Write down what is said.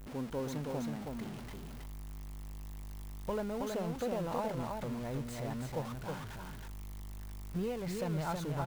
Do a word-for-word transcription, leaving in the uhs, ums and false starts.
kun toisen kommenttiin. Olemme usein todella armottomia itseämme kohtaan. Mielessämme asuva